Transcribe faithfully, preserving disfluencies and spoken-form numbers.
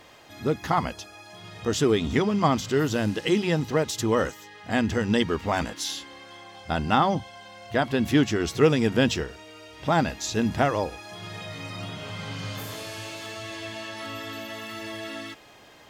The Comet, pursuing human monsters and alien threats to Earth and her neighbor planets. And now, Captain Future's thrilling adventure, Planets in Peril.